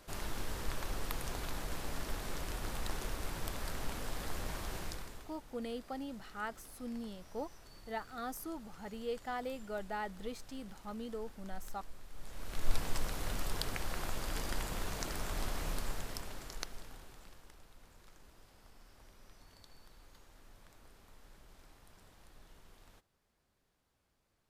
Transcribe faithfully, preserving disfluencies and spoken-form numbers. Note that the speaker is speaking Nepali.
को कुनै पनि भाग सुन्निएको र आँसु भरिएकाले गर्दा दृष्टि धमिलो हुन सक्छ।